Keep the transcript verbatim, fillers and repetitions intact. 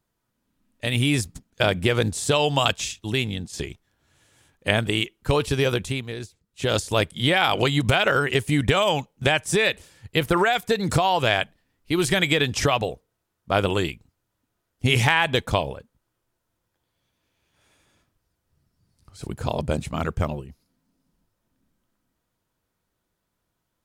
And he's uh, given so much leniency. And the coach of the other team is just like, yeah, well, you better. If you don't, that's it. If the ref didn't call that, he was going to get in trouble by the league. He had to call it. So we call a bench minor penalty.